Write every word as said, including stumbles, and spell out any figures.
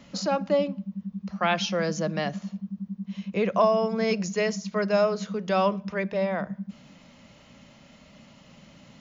something? Pressure is a myth. It only exists for those who don't prepare.